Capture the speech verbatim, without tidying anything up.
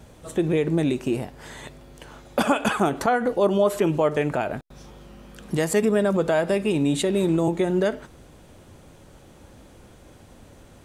First grade में लिखी है। थर्ड और मोस्ट इम्पॉर्टेंट कारण, जैसे कि मैंने बताया था कि इनिशियली इन लोगों के अंदर